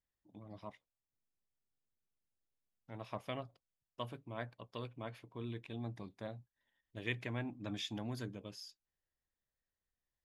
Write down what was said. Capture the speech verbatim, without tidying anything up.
انا حرف انا حرفيا اتفق معاك اتفق معاك في كل كلمه انت قلتها. ده غير كمان، ده مش النموذج ده بس.